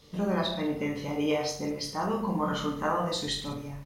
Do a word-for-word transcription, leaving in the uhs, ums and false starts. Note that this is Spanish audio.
dentro de las penitenciarías del Estado como resultado de su historia.